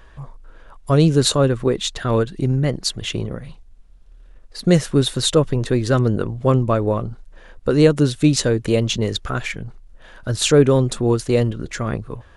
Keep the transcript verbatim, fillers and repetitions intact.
on either side of which towered immense machinery. Smith was for stopping to examine them one by one, but the others vetoed the engineer's passion, and strode on towards the end of the triangle.